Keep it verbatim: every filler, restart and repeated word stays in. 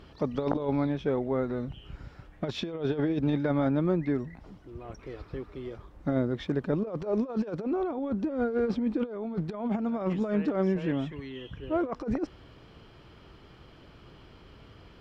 قدر الله من يشاء هو هذا. هادشي راه جا باذن الله ما عندنا ما نديرو. الله كيعطيوك اياه. اه داكشي اللي كان الله الله اللي عطانا راه هو سميتو راه هما داهم حنا ما عرف الله يمتى غنمشي معاه. القضيه